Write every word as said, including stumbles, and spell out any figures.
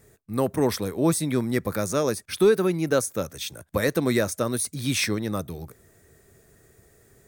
Но прошлой осенью мне показалось, что этого недостаточно, поэтому я останусь еще ненадолго.